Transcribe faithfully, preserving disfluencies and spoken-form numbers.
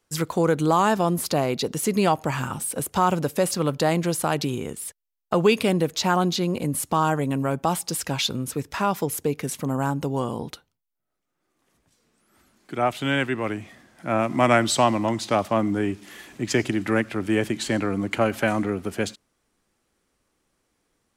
is recorded live on stage at the Sydney Opera House as part of the Festival of Dangerous Ideas, a weekend of challenging, inspiring and robust discussions with powerful speakers from around the world. Good afternoon, everybody. Uh, my name's Simon Longstaff. I'm the Executive Director of the Ethics Centre and the co-founder of the festival.